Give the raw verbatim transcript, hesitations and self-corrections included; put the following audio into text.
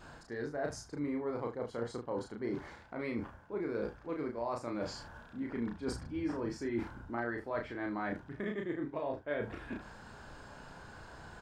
is. That's, to me, where the hookups are supposed to be. I mean, look at the look at the gloss on this. You can just easily see my reflection and my bald head.